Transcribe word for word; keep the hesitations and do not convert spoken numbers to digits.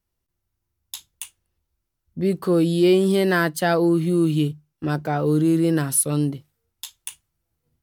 Biko yie ihe na-acha uhie uhie maka oriri na Sọnde.